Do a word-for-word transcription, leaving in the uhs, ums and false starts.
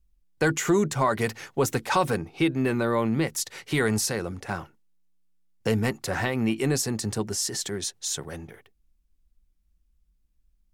Their true target was the coven hidden in their own midst here in Salem town. They meant to hang the innocent until the sisters surrendered.